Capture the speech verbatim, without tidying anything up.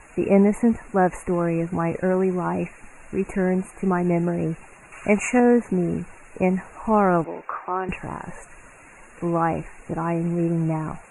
The innocent love story of my early life returns to my memory and shows me in horrible contrast the life that I am leading now.